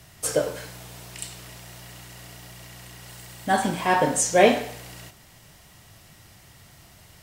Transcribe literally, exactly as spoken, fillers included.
scope. Nothing happens, right?